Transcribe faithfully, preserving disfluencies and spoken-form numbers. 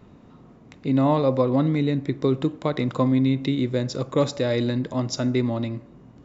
In all about one million people took part in community events across the island on Sunday morning